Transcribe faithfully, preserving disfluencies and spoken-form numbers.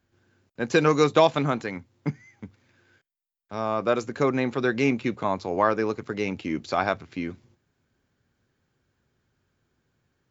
Nintendo goes dolphin hunting. uh, that is the code name for their GameCube console. Why are they looking for GameCubes? I have a few.